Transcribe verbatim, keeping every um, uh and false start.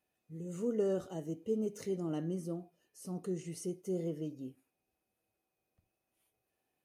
Le voleur avait pénétré dans la maison sans que j'eusse été réveillé.